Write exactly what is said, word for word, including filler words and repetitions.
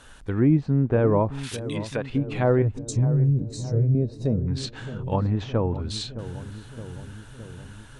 The reason thereof is that he carrieth too many extraneous things on his shoulders.